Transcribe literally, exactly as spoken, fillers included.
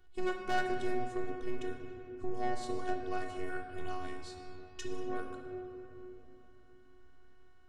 He looked back again from the painter, who also had black hair and eyes, to her work.